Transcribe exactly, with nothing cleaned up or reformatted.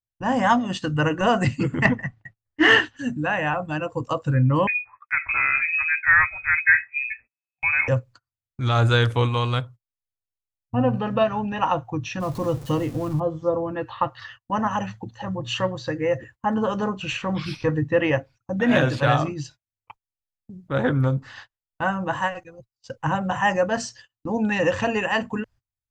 لا يا عم مش للدرجة دي. لا يا عم هناخد قطر النوم. يب. لا زي الفل والله. هنفضل بقى نقوم نلعب كوتشينة طول الطريق ونهزر ونضحك. وانا عارفكم بتحبوا تشربوا سجاير، هتقدروا تشربوا في الكافيتيريا، الدنيا ماشي هتبقى يا عم، لذيذة. فاهمنا. اهم حاجة بس اهم حاجة بس نقوم نخلي العيال كلها